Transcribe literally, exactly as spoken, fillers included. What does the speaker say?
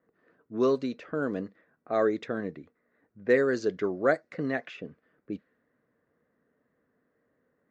will determine our eternity. There is a direct connection